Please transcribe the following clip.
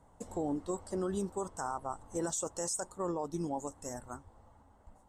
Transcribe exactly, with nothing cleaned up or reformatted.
conto che non gli importava e la sua testa crollò di nuovo a terra.